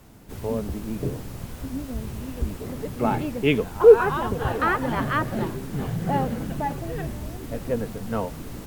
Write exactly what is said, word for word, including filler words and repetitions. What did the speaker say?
Born the eagle. Fly. Eagle. Atla. Atla. Atla. Uh, At Tennyson. No.